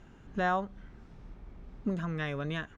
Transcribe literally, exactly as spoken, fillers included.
แล้วมึงทำไงวะเนี่ย